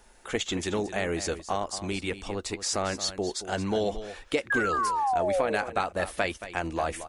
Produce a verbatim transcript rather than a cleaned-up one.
Christians in all areas of arts, media, politics, science, sports and more get grilled. Uh, we find out about their faith and life